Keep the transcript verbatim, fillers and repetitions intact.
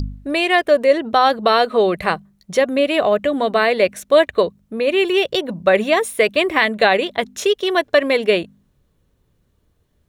मेरा तो दिल बाग-बाग हो उठा जब मेरे ऑटोमोबाइल एक्सपर्ट को मेरे लिए एक बढ़िया सेकंड हैंड गाड़ी अच्छी कीमत पर मिल गई।